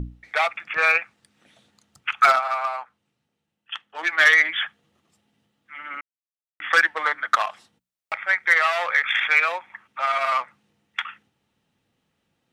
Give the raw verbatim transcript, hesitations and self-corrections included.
Doctor J, uh, Louis Mays, mm, Freddie Biletnikoff. I think they all excel. Uh,